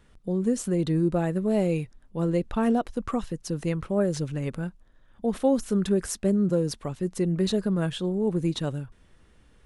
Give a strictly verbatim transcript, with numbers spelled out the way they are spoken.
All this they do, by the way, while they pile up the profits of the employers of labor, or force them to expend those profits in bitter commercial war with each other.